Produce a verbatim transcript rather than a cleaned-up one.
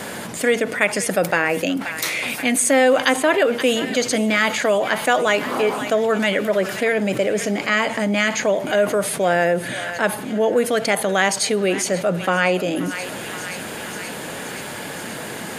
through the practice of abiding. And so I thought it would be just a natural, I felt like it, the Lord made it really clear to me that it was an, a natural overflow of what we've looked at the last two weeks of abiding.